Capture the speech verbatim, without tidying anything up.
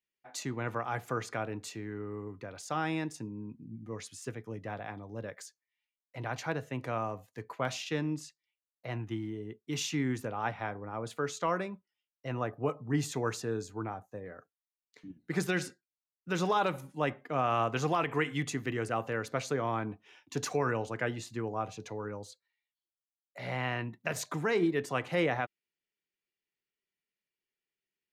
to whenever I first got into data science and more specifically data analytics. And I try to think of the questions and the issues that I had when I was first starting and like what resources were not there. Because there's there's a lot of like uh, there's a lot of great YouTube videos out there, especially on tutorials. Like I used to do a lot of tutorials. And that's great. It's like, hey, I have